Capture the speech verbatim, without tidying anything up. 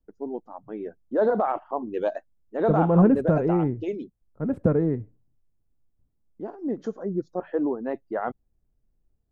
في فول وطعميه، يا جدع ارحمني بقى، يا طب جدع امال ارحمني هنفطر بقى، ايه؟ تعبتني. هنفطر ايه؟ يا عم نشوف اي فطار حلو هناك يا عم.